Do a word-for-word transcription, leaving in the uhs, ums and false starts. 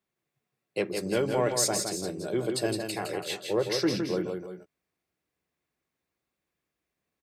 It was no more exciting than an overturned carriage or a tree blown.